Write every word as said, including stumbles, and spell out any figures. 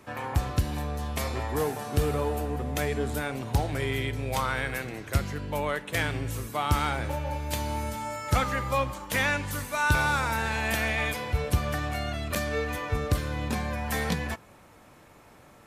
We grow good old tomatoes and homemade wine, and country boy can survive. Country folks can survive.